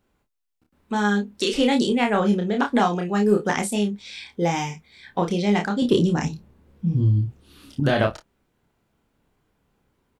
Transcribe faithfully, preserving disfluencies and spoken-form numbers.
Mà chỉ khi nó diễn ra rồi thì mình mới bắt đầu mình quay ngược lại xem là ồ thì ra là có cái chuyện như vậy. Ừ. Đời độc